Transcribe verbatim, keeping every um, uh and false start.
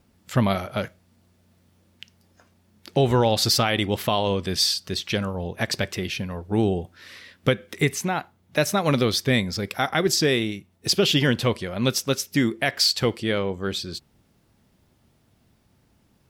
from a, a overall society will follow this this general expectation or rule. But it's not, that's not one of those things. Like I, I would say, especially here in Tokyo, and let's let's do ex Tokyo versus